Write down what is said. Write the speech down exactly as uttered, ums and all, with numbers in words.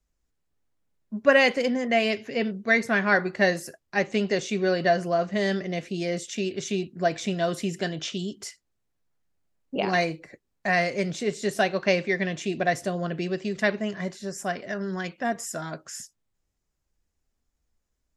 But at the end of the day, it, it breaks my heart because I think that she really does love him. And if he is cheat, she like, she knows he's going to cheat. Yeah. Like, uh, and she, it's just like, okay, if you're going to cheat, but I still want to be with you type of thing. I just like, I'm like, that sucks.